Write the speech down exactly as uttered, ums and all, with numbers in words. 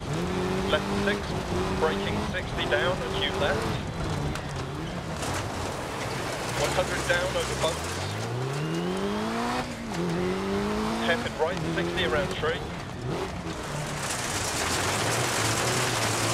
Left six, braking sixty down, acute left. one hundred down over bumps. Hairpin right, sixty around tree.